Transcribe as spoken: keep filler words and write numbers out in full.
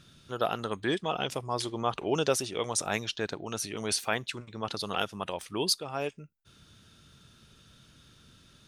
oder andere Bild mal einfach mal so gemacht, ohne dass ich irgendwas eingestellt habe, ohne dass ich irgendwelches Feintuning gemacht habe, sondern einfach mal drauf losgehalten.